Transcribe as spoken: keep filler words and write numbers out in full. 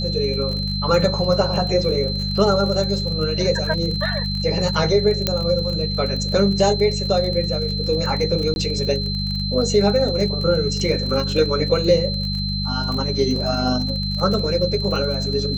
চলে গেলো, আমার একটা ক্ষমতা আমার হাত থেকে চলে গেলো, তখন আমার কথা কেউ শুনলো না। ঠিক আছে, আমি যেখানে আগে বেড যেতাম আমাকে তখন লেট পাঠাচ্ছে, কারণ যার বেড সে তো আগে বেড যাবে, তুমি আগে তো নিয়ম ছিল সেটাই। তো সেইভাবে না অনেক ঘটনা রয়েছে। ঠিক আছে, মানে আসলে মনে করলে আহ মানে কি আহ তখন তো মনে করতে খুব ভালো লাগছে,